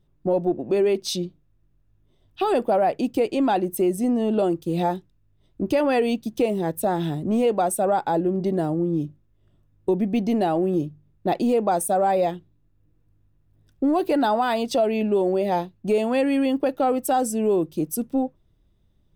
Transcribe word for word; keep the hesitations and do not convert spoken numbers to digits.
ma ọ bụ okpukperechi. Ha nwekwara ike ịmalite ezinụlọ nke ha, nke nwere ikike nhatanha n'ihe gbasara alụmdi na nwunye, obibi di na nwunye na ihe gbasara ya. Nwoke na nwaanyị chọrọ ịlụ onwe ha ga-enwerịrị nkwekọrịta zuru oke tupu